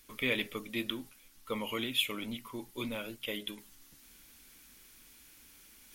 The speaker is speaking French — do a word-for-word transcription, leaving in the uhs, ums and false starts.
Développé à l'époque d'Edo comme relais sur le Nikkō Onari Kaidō.